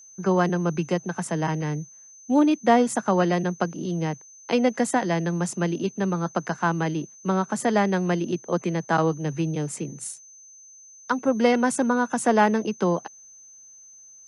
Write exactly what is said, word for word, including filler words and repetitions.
gawa ng mabigat na kasalanan, ngunit dahil sa kawalan ng pag-iingat, ay nagkasala ng mas maliit na mga pagkakamali, mga kasalanang maliit o tinatawag na venial sins. Ang problema sa mga kasalanang ito